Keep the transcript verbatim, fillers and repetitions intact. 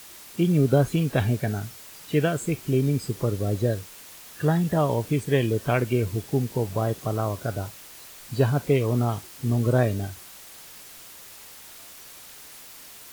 ᱤᱧ ᱩᱫᱟᱹᱥᱤᱧ ᱛᱟᱦᱮᱸ ᱠᱟᱱᱟ ᱪᱮᱫᱟᱜ ᱥᱮ ᱠᱞᱤᱱᱤᱝ ᱥᱩᱯᱟᱨᱵᱷᱟᱭᱡᱟᱨ ᱠᱞᱟᱭᱮᱱᱴᱟᱜ ᱚᱯᱷᱤᱥ ᱨᱮ ᱞᱮᱛᱟᱲ ᱜᱮ ᱦᱩᱠᱩᱢ ᱠᱚ ᱵᱟᱭ ᱯᱟᱞᱟᱣ ᱟᱠᱟᱫᱟ, ᱡᱟᱦᱟᱸᱛᱮ ᱚᱱᱟ ᱱᱚᱝᱨᱟᱭᱮᱱᱟ ᱾